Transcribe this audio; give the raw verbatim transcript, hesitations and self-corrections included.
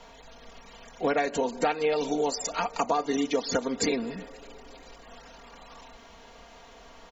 whether it was Daniel who was about the age of seventeen,